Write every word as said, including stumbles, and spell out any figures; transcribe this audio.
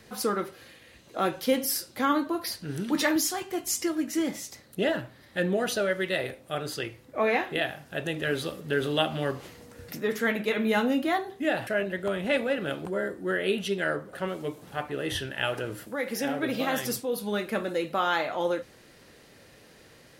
sort of uh, kids comic books, mm-hmm. which I was psyched that still exist. Yeah, and more so every day, honestly. Oh yeah? Yeah, I think there's there's a lot more. They're trying to get them young again? Yeah, trying. They're going, hey, wait a minute, we're we're aging our comic book population out of right because everybody has disposable income and they buy all their.